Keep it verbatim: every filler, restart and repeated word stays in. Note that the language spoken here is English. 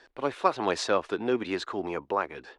but I flatter myself that nobody has called me a blackguard.